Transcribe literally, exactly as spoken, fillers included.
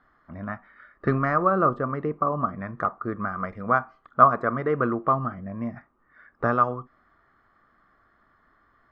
เนี่ยนะถึงแม้ว่าเราจะไม่ได้เป้าหมายนั้นกลับคืนมาหมายถึงว่าเราอาจจะไม่ได้บรรลุเป้าหมายนั้นเนี่ยแต่เรา